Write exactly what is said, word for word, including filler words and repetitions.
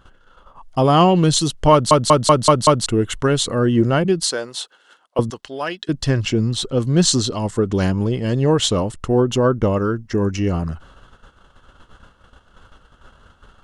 Allow Missus Pods to express our united sense of the polite attentions of Missus Alfred Lamley and yourself towards our daughter Georgiana.